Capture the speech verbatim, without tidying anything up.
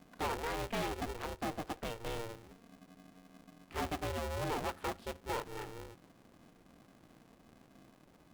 ก่อนหน้านี้ก็ยังแบบทำตัวปกติดีใครจะไปรู้หรอว่าเขาคิดแบบนั้น